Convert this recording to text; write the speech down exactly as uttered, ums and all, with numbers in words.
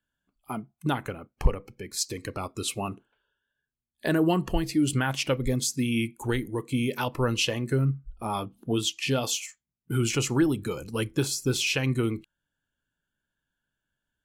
I'm not going to put up a big stink about this one. And at one point, he was matched up against the great rookie Alperen Şengün, uh, was just, who's just really good. Like this, this Şengün,